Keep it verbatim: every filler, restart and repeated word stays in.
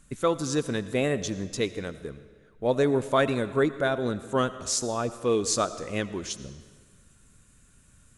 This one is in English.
They felt as if an advantage had been taken of them. While they were fighting a great battle in front, a sly foe sought to ambush them.